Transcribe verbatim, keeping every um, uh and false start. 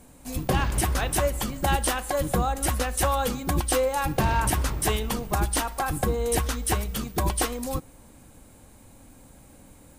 Vai precisar de acessórios, é só ir no P H. Tem luva, capacete, tem guidão, tem montanha.